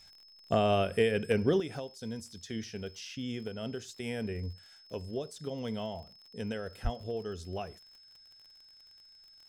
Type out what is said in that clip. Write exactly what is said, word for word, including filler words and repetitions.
uh, and, and really helps an institution achieve an understanding of what's going on in their account holder's life.